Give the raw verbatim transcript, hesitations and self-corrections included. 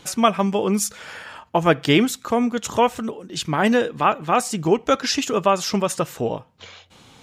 Mal haben wir uns auf der Gamescom getroffen und ich meine, war, war es die Goldberg-Geschichte oder war es schon was davor?